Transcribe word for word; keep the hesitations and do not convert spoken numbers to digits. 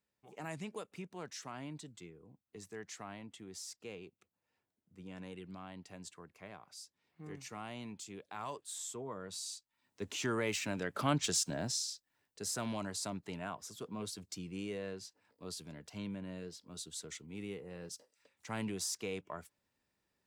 And I think what people are trying to do is they're trying to escape. The unaided mind tends toward chaos. Hmm. They're trying to outsource the curation of their consciousness to someone or something else. That's what most of T V is, most of entertainment is, most of social media is, trying to escape our